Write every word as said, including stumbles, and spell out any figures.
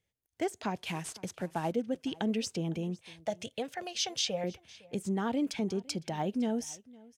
This podcast is provided with the understanding that the information shared is not intended to diagnose,